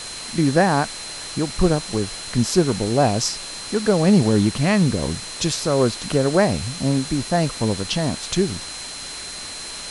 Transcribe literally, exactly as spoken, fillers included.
Do that, you'll put up with considerable less. You'll go anywhere you can go, just so as to get away, and be thankful of the chance, too.